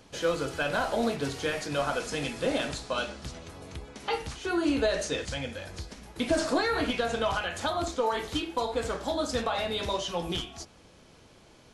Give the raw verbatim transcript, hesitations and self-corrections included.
Shows us that not only does Jackson know how to sing and dance, but actually that's it, sing and dance. Because clearly he doesn't know how to tell a story, keep focus, or pull us in by any emotional means.